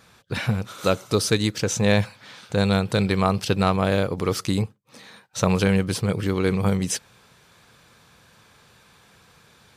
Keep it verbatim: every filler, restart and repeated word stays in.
tak to sedí přesně, ten, ten demand před náma je obrovský. Samozřejmě bychom uživili mnohem víc